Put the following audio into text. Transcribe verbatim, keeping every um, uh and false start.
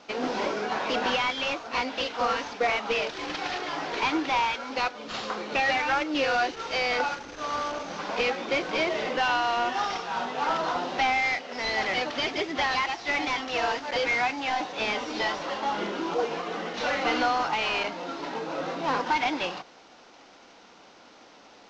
Tibialis anticus brevis. And then the peroneus is, if this is the per, if this is the gastrocnemius, the peroneus is just below a, yeah, quite ending.